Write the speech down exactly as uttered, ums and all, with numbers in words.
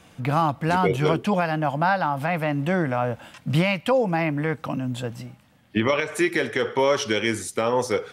Grand plan du retour à la normale en vingt vingt-deux, là. Bientôt même, Luc, qu'on nous a dit. Il va rester quelques poches de résistance.